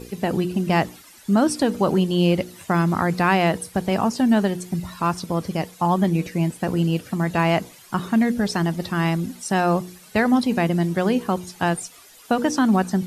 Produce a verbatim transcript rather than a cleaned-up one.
that we can get most of what we need from our diets, but they also know that it's impossible to get all the nutrients that we need from our diet one hundred percent of the time. So their multivitamin really helps us focus on what's important.